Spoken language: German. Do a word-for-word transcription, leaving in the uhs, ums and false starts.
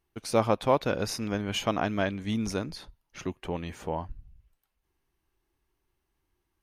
Glückssacher Torte essen, wenn wir schon einmal in Wien sind, schlug Toni vor.